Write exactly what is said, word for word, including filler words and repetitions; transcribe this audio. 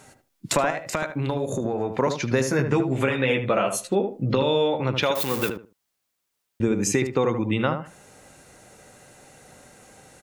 Това е, това е много хубав въпрос, чудесен е. Дълго време е братство, до началото на деветдесет и втора година.